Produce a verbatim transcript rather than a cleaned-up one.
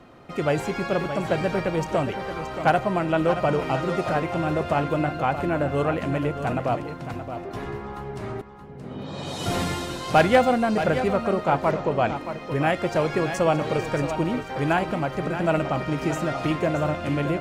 YCP ప్రభుత్వం పెద్దపీట వేస్తోంది. కరప మండలంలో పలు అభివృద్ధి కార్యక్రమాల్లో పాల్గొన్న కాకినాడ రూరల్ ఎమ్మెల్యే కన్నబాబు పర్యావరణాన్ని ప్రతి ఒక్కరూ కాపాడుకోవాలి. వినాయక చవితి ఉత్సవాలను పురస్కరించుకుని వినాయక మట్టి ప్రతిమలను పంపిణీ చేసిన పి గన్నవరం ఎమ్మెల్యే